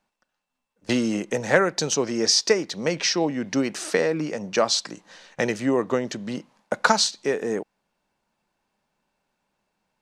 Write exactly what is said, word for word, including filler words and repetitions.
the inheritance or the estate, make sure you do it fairly and justly. And if you are going to be a cust- uh,